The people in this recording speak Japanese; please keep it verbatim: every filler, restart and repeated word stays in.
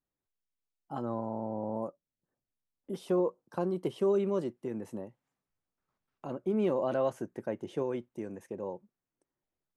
あのー、表、漢字って表意文字って言うんですね。あの、意味を表すって書いて表意って言うんですけど、